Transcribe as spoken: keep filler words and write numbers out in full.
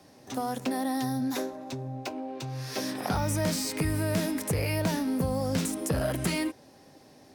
Partnerem, az esküvőnk télen volt, történt.